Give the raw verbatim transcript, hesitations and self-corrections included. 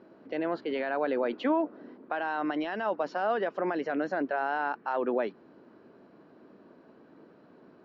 Tenemos que llegar a Gualeguaychú para mañana o pasado ya formalizar nuestra entrada a Uruguay.